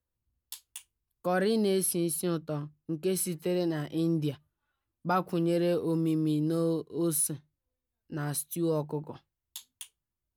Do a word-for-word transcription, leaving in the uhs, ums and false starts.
Kọrị na-esi ísì ụtọ nke sitere na India gbakwunyere omimi na ose na stew ọkụkọ.